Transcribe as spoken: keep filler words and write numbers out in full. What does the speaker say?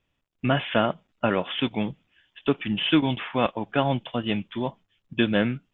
Massa, alors second, stoppe une seconde fois au quarante-troisième tour, de même.